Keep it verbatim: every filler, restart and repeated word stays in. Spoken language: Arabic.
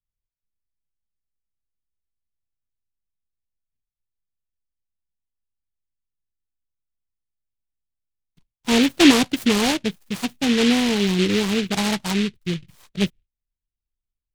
أنا لسه ما قعدتش معاه، بس حاسة إن أنا يعني إيه، عايزة أعرف عنه كتير. بس